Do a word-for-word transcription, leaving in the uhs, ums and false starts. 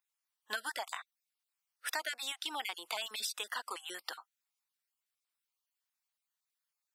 信忠、再び雪村に対面してかく言うと、